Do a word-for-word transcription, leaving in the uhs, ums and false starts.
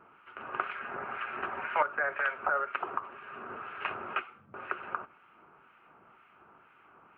four ten ten seven.